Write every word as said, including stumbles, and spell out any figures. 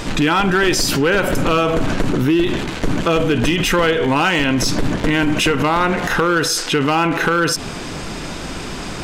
DeAndre Swift of the of the Detroit Lions, and Javon Curse. Javon Curse